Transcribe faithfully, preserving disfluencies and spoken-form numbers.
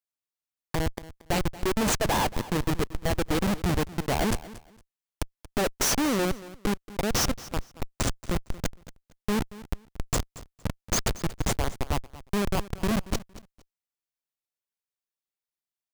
Thank goodness for that, because we would never do anything with you guys. But two, we also